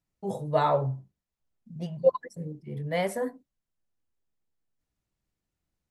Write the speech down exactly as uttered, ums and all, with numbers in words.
Durval. Diga esse roteiro. Nessa?